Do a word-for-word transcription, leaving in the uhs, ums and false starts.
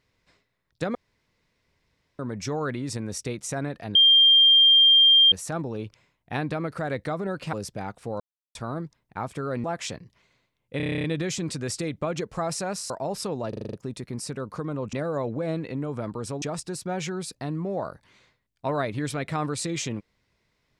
Democrats majorities in the state Senate and Assembly, and Democratic Governor Kemp is back for a term after an election. In addition to the state budget process, are also likely to consider criminal narrow win in November's justice measures and more. All right, here's my conversation